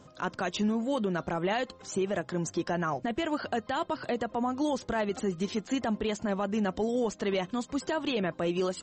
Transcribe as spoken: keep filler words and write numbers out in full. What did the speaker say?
Откачанную воду направляют в Северо-Крымский канал. На первых этапах это помогло справиться с дефицитом пресной воды на полуострове, но спустя время появилась